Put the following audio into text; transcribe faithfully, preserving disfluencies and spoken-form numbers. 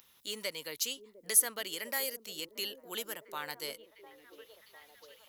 இந்த நிகழ்ச்சி டிசம்பர் இரண்டாயிரத்தி எட்டில் ஒளிபரப்பானது.